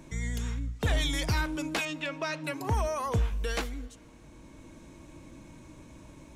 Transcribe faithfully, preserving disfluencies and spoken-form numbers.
Lately I've been thinking about them whole days.